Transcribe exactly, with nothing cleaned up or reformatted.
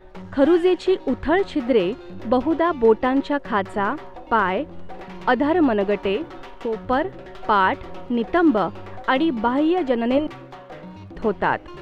खरुजेची उथळ छिद्रे बहुधा बोटांच्या खाचा, पाय, अधर मनगटे, कोपर, पाठ, नितंब आणि बाह्य जननेंद्रियात होतात.